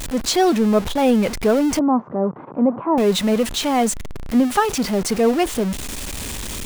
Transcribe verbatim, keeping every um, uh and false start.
The children were playing at going to Moscow in a carriage made of chairs and invited her to go with them.